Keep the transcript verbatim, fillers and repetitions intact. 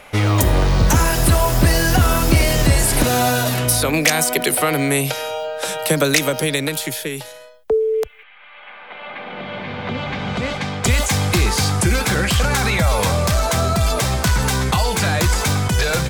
I don't belong in this club. Some guy skipped in front of me. Can't believe I paid an entry fee. Dit is Drukkers Radio. Altijd de